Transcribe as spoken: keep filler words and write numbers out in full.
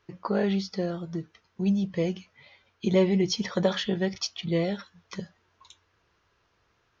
Coadjuteur de Winnipeg, il avait le titre d'archevêque titulaire d'.